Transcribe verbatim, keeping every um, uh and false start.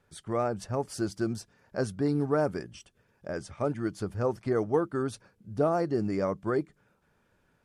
describes health systems as being ravaged, as hundreds of healthcare workers died in the outbreak.